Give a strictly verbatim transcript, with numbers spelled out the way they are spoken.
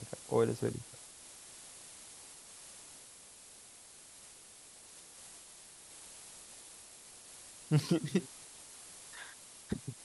Öyle söyleyeyim.